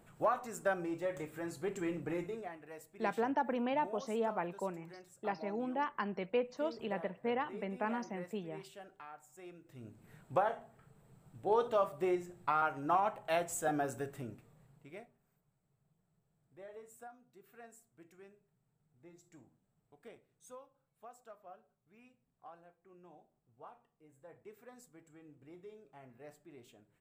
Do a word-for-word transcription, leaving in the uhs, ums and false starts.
La planta primera poseía balcones, la segunda antepechos y la tercera ventanas sencillas. Both of these are not as same as the thing. Okay? There is some difference between these two. Okay? So first of all, we all have to know what is the difference between breathing and respiration.